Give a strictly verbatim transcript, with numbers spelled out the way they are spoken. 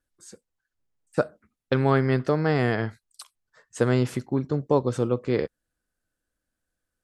Se- sea, el movimiento me, se me dificulta un poco, solo que